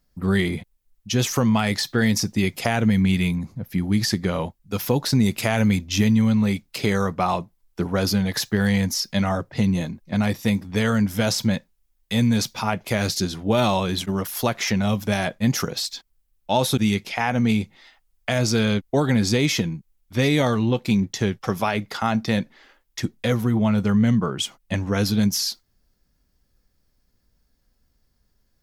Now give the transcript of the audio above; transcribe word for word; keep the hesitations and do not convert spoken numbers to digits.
Agree. Just from my experience at the Academy meeting a few weeks ago, the folks in the Academy genuinely care about the resident experience and our opinion. And I think their investment in this podcast as well is a reflection of that interest. Also, the Academy as an organization, they are looking to provide content to every one of their members, and residents